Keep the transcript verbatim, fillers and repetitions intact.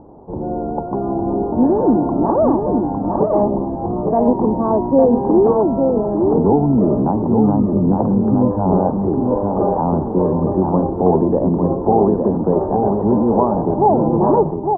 Mmm, nice. Did I listen to our cherry tea? The all-new nineteen ninety Nissan Nitara T. Power steering, two point four litre engine, four-wheel disc brakes, and a two-year warranty. Very nice.